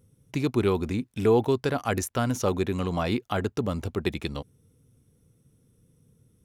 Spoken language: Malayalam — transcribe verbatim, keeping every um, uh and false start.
സാമ്പത്തിക പുരോഗതി ലോകോത്തര അടിസ്ഥാന സൗകര്യങ്ങളുമായി അടുത്ത് ബന്ധപ്പെട്ടിരിക്കുന്നു.